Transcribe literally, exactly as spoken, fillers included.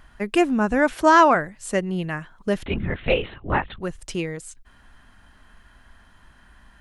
"Give Mother a flower," said Nina, lifting her face wet with tears.